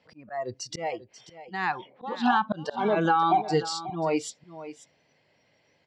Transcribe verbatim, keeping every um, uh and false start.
talking about it today. Now, what happened and how long did noise... noise